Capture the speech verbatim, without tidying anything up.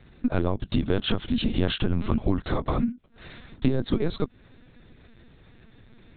erlaubt die wirtschaftliche Herstellung von Hohlkörpern. Der zuerst